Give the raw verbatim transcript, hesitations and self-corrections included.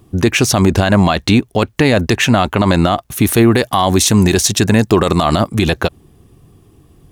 അധ്യക്ഷ സംവിധാനം മാറ്റി ഒറ്റയധ്യക്ഷനാക്കണമെന്ന ഫിഫയുടെ ആവശ്യം നിരസിച്ചതിനെ തുടർന്നാണ് വിലക്ക്.